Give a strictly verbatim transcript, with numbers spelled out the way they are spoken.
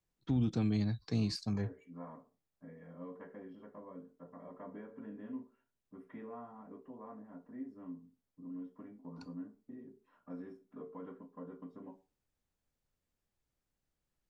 tudo também, né? Tem isso também. É, não, é, é o que a gente acaba, eu acabei aprendendo, eu fiquei lá, eu tô lá, né, há três anos, pelo menos por enquanto, né? E às vezes pode, pode acontecer uma